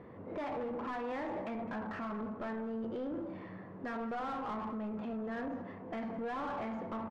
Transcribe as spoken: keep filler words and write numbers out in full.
that requires an accompanying number of maintenance as well as